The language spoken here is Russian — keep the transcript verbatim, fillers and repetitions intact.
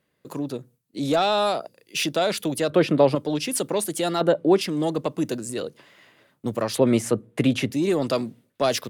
Круто. Я считаю, что у тебя точно должно получиться, просто тебе надо очень много попыток сделать. Ну, прошло месяца три-четыре, он там пачку